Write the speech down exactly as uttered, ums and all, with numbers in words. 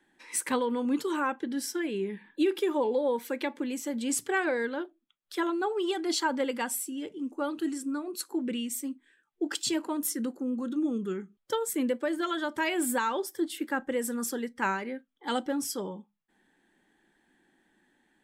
Escalonou muito rápido isso aí. E o que rolou foi que a polícia disse pra Earla que ela não ia deixar a delegacia enquanto eles não descobrissem o que tinha acontecido com o Gudmundur. Então, assim, depois dela já estar exausta de ficar presa na solitária, ela pensou: